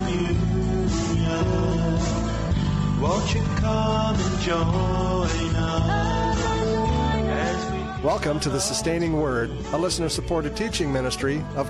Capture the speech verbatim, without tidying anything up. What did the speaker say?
Won't you come and join us? Welcome to the Sustaining Word, a listener-supported teaching ministry of